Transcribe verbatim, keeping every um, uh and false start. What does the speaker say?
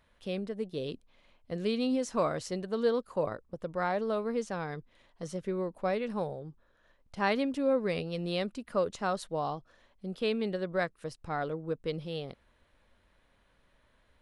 came to the gate, and leading his horse into the little court with the bridle over his arm as if he were quite at home, tied him to a ring in the empty coach-house wall, and came into the breakfast parlour, whip in hand.